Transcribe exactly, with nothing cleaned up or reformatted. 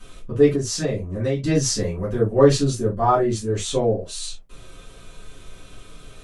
but they could sing, and they did sing with their voices, their bodies, their souls.